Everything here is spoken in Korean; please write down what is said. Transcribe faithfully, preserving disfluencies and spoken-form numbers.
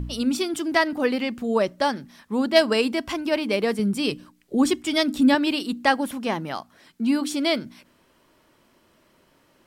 임신 중단 권리를 보호했던 로데 웨이드 판결이 내려진 지 오십 주년 기념일이 있다고 소개하며 뉴욕시는